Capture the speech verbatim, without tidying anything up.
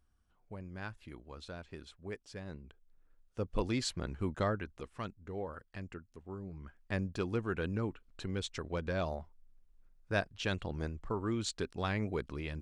When Matthew was at his wit's end, the policeman who guarded the front door entered the room and delivered a note to Mister Waddell. That gentleman perused it languidly and